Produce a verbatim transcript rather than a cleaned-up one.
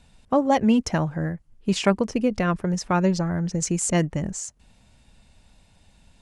"Oh, let me tell her." He struggled to get down from his father's arms as he said this.